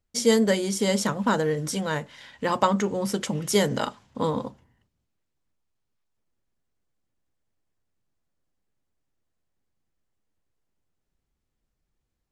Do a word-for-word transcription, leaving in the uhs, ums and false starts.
先的一些想法的人进来，然后帮助公司重建的。嗯。